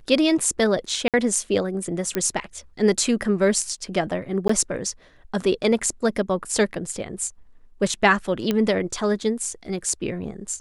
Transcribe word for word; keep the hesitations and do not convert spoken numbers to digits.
Gideon Spilett shared his feelings in this respect, and the two conversed together in whispers of the inexplicable circumstance, which baffled even their intelligence and experience.